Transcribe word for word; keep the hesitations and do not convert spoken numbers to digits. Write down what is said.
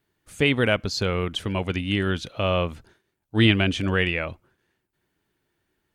favorite episodes from over the years of Reinvention Radio.